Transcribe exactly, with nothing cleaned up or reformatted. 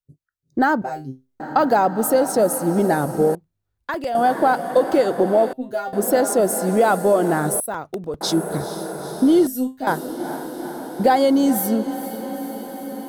N'abalị, ọ ga-abụ Celsius iri na abụọ. A ga-enwekwa oke okpomọkụ ga-abụ Celsius iri abụọ na asaa ụbọchị ụka. N'izu ụka a ganye n'izu